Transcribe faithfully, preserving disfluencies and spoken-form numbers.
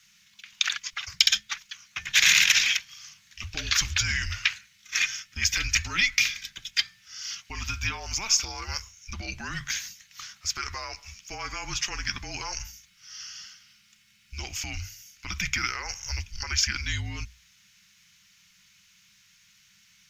Bolt of doom. These tend to break. When I did the arms last time, the bolt broke. I spent about five hours trying to get the bolt out. Not fun, but I did get it out and I managed to get a new one.